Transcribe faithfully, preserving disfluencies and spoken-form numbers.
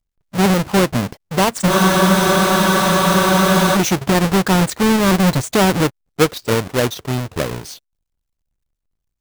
More important, that's why you should get a book on screenwriting to start with. Books don't write screenplays.